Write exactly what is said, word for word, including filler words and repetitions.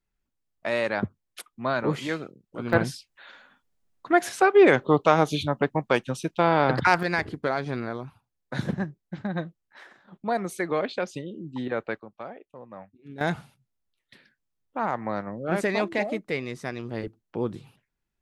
Era. Mano, e Oxi, eu, bom eu quero. demais. Como é que você sabia que eu tava assistindo Attack on Titan? Você Eu tá. tava vendo aqui pela janela. Mano, você gosta assim de Attack on Titan ou não? Né? Ah, mano, Não é sei nem o tão que é que bom. tem nesse anime aí. Podre.